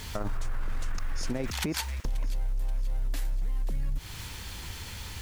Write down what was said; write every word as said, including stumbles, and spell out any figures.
uh, snake pit.